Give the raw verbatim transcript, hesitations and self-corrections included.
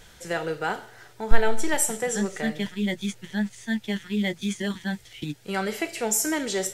vers le bas. On ralentit la synthèse vocale. vingt-cinq avril à dix, vingt-cinq avril à dix heures vingt-huit. Et en effectuant ce même geste